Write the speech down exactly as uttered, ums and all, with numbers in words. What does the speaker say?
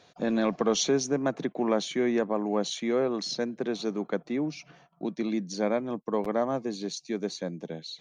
En el procés de matriculació i avaluació els centres educatius utilitzaran el Programa de Gestió de Centres.